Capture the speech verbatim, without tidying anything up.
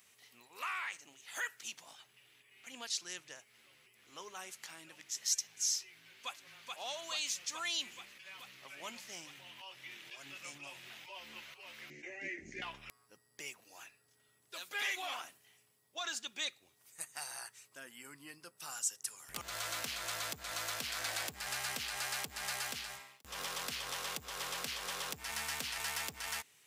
and lied and we hurt people. Pretty much lived a low-life kind of existence. But, but always but, dream but, but, but, of one thing, one thing only. The big one. The, the big, big one. one! What is the big one? The Union Depository.